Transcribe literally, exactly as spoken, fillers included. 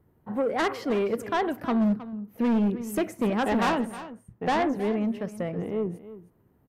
Well, actually, it's kind of come three sixty, hasn't it? It has. That is really interesting. It is.